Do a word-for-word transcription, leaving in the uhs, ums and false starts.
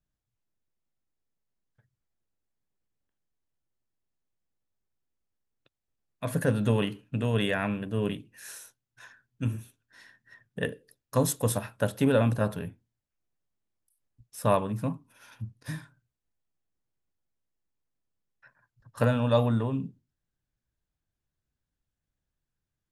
على فكرة ده دوري دوري يا عم دوري. قوس قزح ترتيب الألوان بتاعته إيه؟ صعبة دي صح؟ خلينا نقول أول لون.